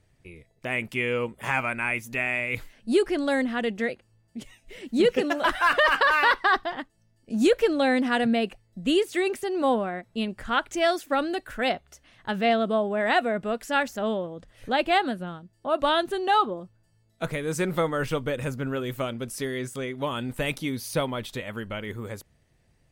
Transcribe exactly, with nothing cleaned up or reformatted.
Thank you. Have a nice day. You can learn how to drink. You can. You can learn how to make these drinks and more in Cocktails from the Crypt, available wherever books are sold, like Amazon or Barnes and Noble. Okay, this infomercial bit has been really fun, but seriously, one, thank you so much to everybody who has